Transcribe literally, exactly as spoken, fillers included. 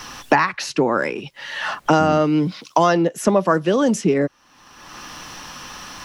backstory um, on some of our villains here.